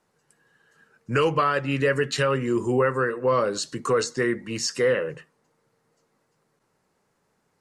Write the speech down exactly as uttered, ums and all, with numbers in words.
Nobody'd ever tell you whoever it was because they'd be scared.